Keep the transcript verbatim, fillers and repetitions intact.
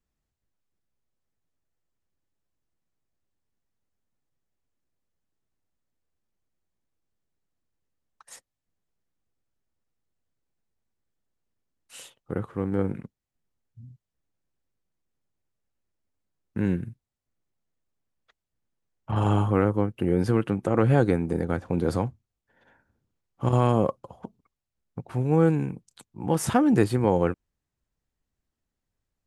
그래, 그러면, 음. 아, 그래, 그럼 좀 연습을 좀 따로 해야겠는데, 내가 혼자서. 아, 공은 뭐 사면 되지, 뭐.